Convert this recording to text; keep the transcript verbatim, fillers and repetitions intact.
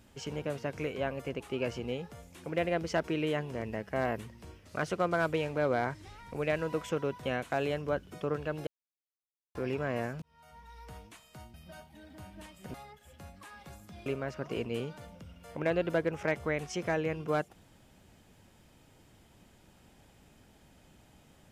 Di sini kalian bisa klik yang titik tiga sini. Kemudian kalian bisa pilih yang gandakan. Masuk kembang-kambing yang bawah. Kemudian untuk sudutnya kalian buat turunkan menjadi dua puluh lima ya. lima seperti ini. Kemudian untuk di bagian frekuensi kalian buat